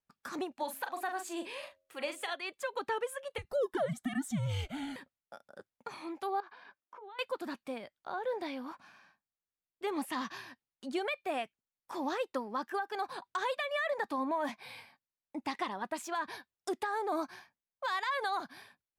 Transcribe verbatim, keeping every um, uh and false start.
髪ボッサボサだし、プレッシャーでチョコ食べ過ぎて後悔してるし、本当は怖いことだってあるんだよ。でもさ、夢って怖いとワクワクの間にあるんだと思う。だから私は歌うの、笑うの、